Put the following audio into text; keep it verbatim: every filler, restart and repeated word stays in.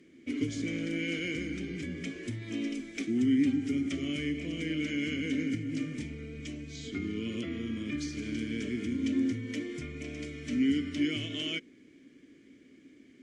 Kuinka kaipailen sua omakseen nyt ja aina.